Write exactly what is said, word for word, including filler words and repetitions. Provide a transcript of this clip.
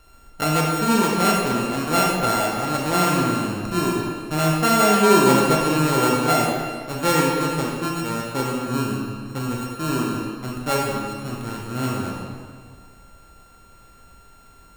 And the two persons and grandfather and the blind too. Now some I knew was that he was right, a very different creature according to me, from the food and presence of his nose.